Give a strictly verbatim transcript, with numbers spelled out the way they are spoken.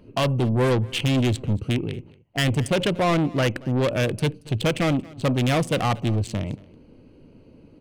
of the world changes completely. And to touch upon like uh, to, to touch on something else that Opti was saying,